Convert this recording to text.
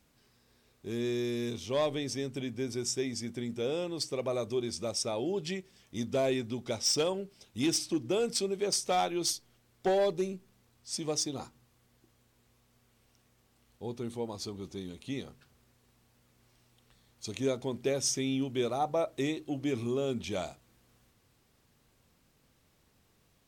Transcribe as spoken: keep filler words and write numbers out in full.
E jovens entre dezesseis e trinta anos, trabalhadores da saúde e da educação e estudantes universitários podem se vacinar. Outra informação que eu tenho aqui, ó. Isso aqui acontece em Uberaba e Uberlândia.